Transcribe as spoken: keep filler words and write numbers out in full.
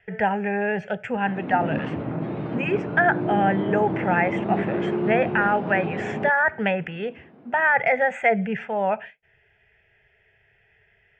dollars or two hundred dollars. These are all low-priced offers. They are where you start maybe, but as I said before,